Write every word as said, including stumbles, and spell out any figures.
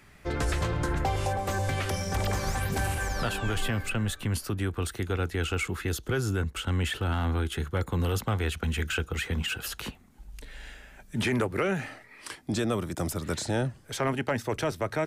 Naszym gościem w przemyskim studiu Polskiego Radia Rzeszów jest prezydent Przemyśla Wojciech Bakun. Rozmawiać będzie Grzegorz Janiszewski. Dzień dobry. Dzień dobry, witam serdecznie. Szanowni Państwo, czas wakacji.